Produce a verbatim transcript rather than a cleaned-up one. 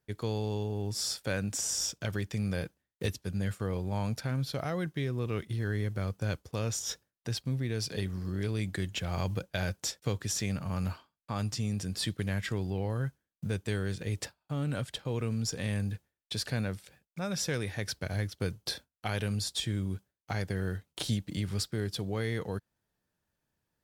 vehicles, fence, everything that it's been there for a long time. So I would be a little eerie about that. Plus, this movie does a really good job at focusing on hauntings and supernatural lore, that there is a ton of totems and just kind of not necessarily hex bags, but items to either keep evil spirits away or